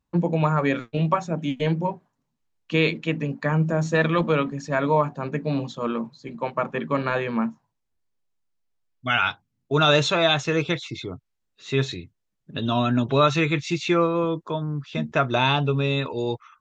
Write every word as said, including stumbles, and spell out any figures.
un poco más abierta, un pasatiempo que, que te encanta hacerlo, pero que sea algo bastante como solo, sin compartir con nadie más. Bueno, uno de esos es hacer ejercicio, sí o sí. No, no puedo hacer ejercicio con gente hablándome o,